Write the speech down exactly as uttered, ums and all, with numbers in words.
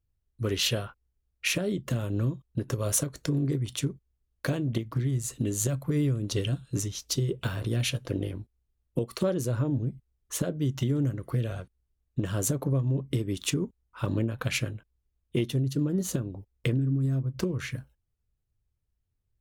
buri shaaha. Shaaha itaano nitubaasa kutunga ebicu kandi degrees niziza kweyongyera zihikye ahari ashatu n'emwe. Okutwariza hamwe sabiiti yoona nikwe eraba nihaza kubamu ebicu hamwe n'akashana. Ekyo nikimanyisa ngu emirimo ya butosha